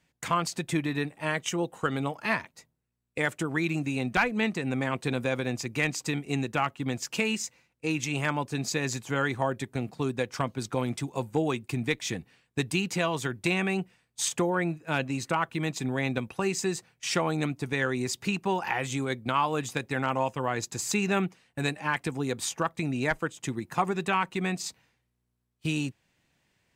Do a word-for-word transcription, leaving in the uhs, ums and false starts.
constituted an actual criminal act. After reading the indictment and the mountain of evidence against him in the documents case, A G Hamilton says it's very hard to conclude that Trump is going to avoid conviction. The details are damning, storing uh, these documents in random places, showing them to various people as you acknowledge that they're not authorized to see them, and then actively obstructing the efforts to recover the documents. He